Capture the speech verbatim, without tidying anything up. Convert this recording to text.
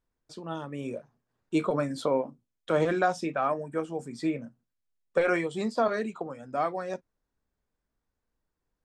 una amiga y comenzó. Entonces él la citaba mucho a su oficina. Pero yo sin saber, y como yo andaba con ella